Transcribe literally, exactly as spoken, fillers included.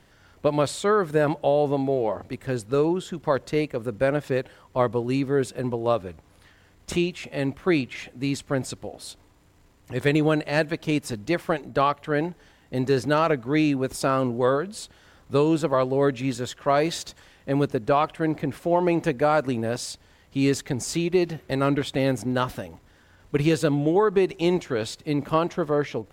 but must serve them all the more, because those who partake of the benefit are believers and beloved. Teach and preach these principles. If anyone advocates a different doctrine and does not agree with sound words, those of our Lord Jesus Christ, and with the doctrine conforming to godliness, he is conceited and understands nothing. But he has a morbid interest in controversial